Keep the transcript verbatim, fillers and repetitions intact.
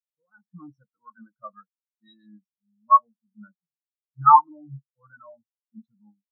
The last concept that we're going to cover is levels of measurement. Nominal, ordinal, interval,